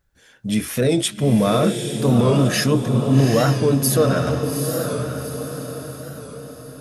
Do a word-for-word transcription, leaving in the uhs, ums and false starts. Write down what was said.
De frente pro mar, tomando chopp no ar-condicionado.